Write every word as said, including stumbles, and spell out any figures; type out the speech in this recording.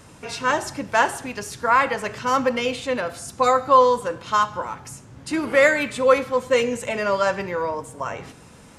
Chest could best be described as a combination of sparkles and pop rocks, two very joyful things in an eleven-year-old's life.